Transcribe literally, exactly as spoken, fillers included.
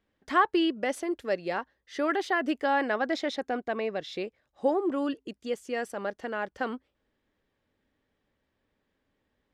तथापि, बेसेण्ट् वर्या षोडशाधिक नवदशशतं तमे वर्षे होम् रूल् इत्यस्य समर्थनार्थं